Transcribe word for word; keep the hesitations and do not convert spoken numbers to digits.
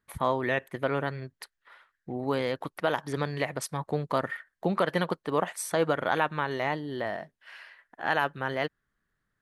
او لعبت فالورانت. وكنت بلعب زمان لعبة اسمها كونكر. كونكر دي انا كنت بروح السايبر العب مع العيال، العب مع العيال